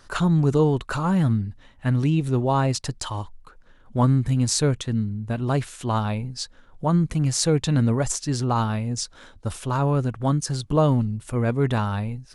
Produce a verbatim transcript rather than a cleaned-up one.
Come with old Kion, and leave the wise to talk. One thing is certain, that life flies. One thing is certain, and the rest is lies. The flower that once has blown forever dies.